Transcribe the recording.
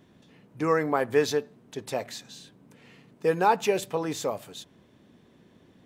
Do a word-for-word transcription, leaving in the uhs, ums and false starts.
during my visit to Texas. They're not just police officers.